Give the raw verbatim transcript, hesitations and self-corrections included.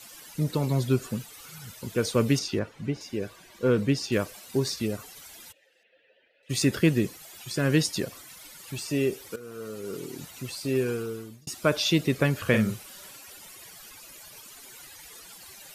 une tendance de fond. Donc qu'elle soit baissière, baissière, euh, baissière, haussière. Tu sais trader, tu sais investir, tu sais, euh, tu sais euh, dispatcher tes time frames.